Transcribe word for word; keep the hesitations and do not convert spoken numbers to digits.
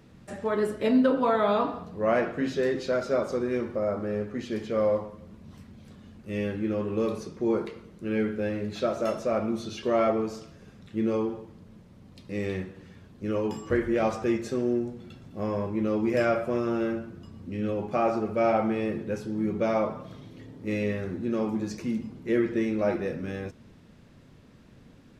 Supporters in the world. Right, appreciate, shouts out to the Empire, man. Appreciate y'all. And, you know, the love and support and everything. Shouts out to our new subscribers, you know. And, you know, pray for y'all, stay tuned. Um, you know, we have fun, you know, positive environment. That's what we're about. And, you know, we just keep everything like that, man.